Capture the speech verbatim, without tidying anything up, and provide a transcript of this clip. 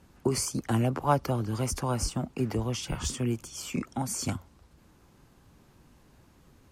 aussi un laboratoire de restauration et de recherche sur les tissus anciens.